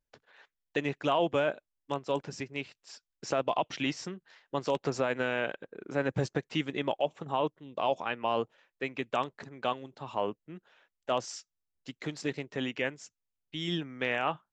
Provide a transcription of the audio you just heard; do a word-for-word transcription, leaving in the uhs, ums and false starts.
Denn ich glaube, man sollte sich nicht selber abschließen. Man sollte seine, seine Perspektiven immer offen halten und auch einmal den Gedankengang unterhalten, dass die künstliche Intelligenz viel mehr